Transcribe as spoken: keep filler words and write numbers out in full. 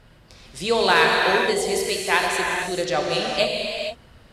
Violar ou desrespeitar a sepultura de alguém é